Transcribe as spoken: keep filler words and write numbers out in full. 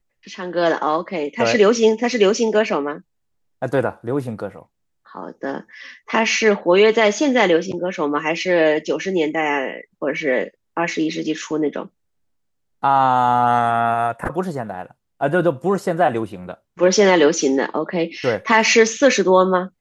是唱歌的 ，OK， 他是流行，他是流行歌手吗？哎，对的，流行歌手。好的，他是活跃在现在流行歌手吗？还是九十年代或者是二十一世纪初那种？啊，他不是现在的啊，这这不是现在流行的，不是现在流行的。OK，对，他是四十多吗？